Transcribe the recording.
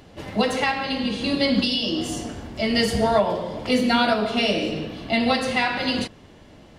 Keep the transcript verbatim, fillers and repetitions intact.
What's happening to human beings in this world is not okay. And what's happening to